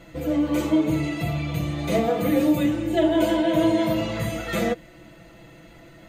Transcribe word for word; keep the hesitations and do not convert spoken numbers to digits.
Every winter